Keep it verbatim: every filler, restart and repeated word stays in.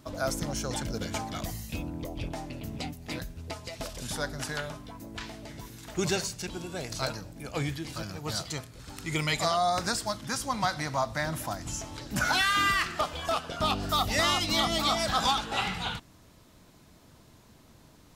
Aston will show tip of the day. Check it out. Okay. Two seconds here. Who does the tip of the day? I do. Oh, you do? do. What's yeah. the tip? You gonna make it uh, up? This one, this one might be about band fights. yeah, yeah, yeah.